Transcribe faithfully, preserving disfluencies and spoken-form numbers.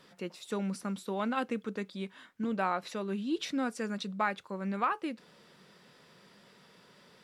в цьому Самсона, типу такі, ну да, все логічно, це, значить, батько винуватий.